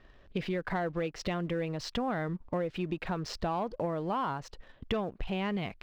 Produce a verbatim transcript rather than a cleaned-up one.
If your car breaks down during a storm, or if you become stalled or lost, don't panic.